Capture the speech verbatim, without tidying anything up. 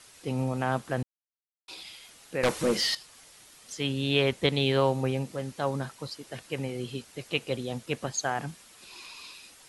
tengo nada planeado. Pero pues sí he tenido muy en cuenta unas cositas que me dijiste que querían que pasaran.